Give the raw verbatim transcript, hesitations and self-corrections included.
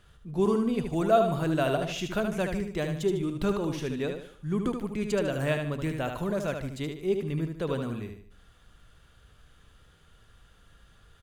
गुरूंनी होला महल्लाला शिखांसाठी त्यांचे युद्धकौशल्य लुटुपुटीच्या लढायांमध्ये दाखवण्यासाठीचे एक निमित्त बनवले.